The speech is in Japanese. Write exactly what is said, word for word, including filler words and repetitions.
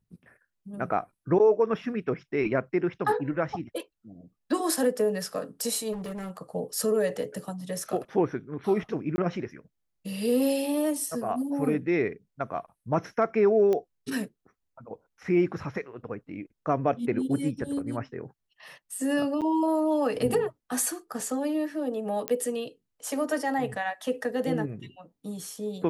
なんか、老後の趣味としてやってる人もいるらしいです。どうされてるんですか？自身でなんかこう、揃えてって感じですか？そうです。そういう人もいるらしいですよ。ええー、すごい。なんか、それで、なんか、松茸を、はい、あの、生育させるとか言って、頑張ってるおじいちゃんとか見ましたよ。すごい。え、でも、あ、そっか、そういうふうにも別に仕事じゃないから結果が出なくてもいいし、